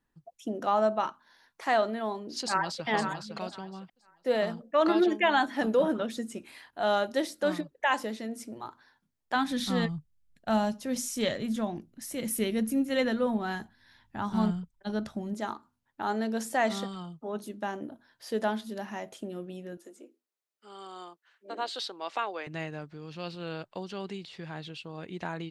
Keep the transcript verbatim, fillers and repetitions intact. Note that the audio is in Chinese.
挺高的吧。他有那种是什么时候？高中吗？对，嗯，高中真的干高中。了很多很多事情，呃，这是都是嗯大学申请嘛，当时是，嗯呃，就是写一种写写一个经济类的论文，然后拿嗯了个铜奖，然后那个赛事嗯我举办的，所以当时觉得还挺牛逼的自己。嗯，那它是什么范围内的？比如说是欧洲地区，还是说意大利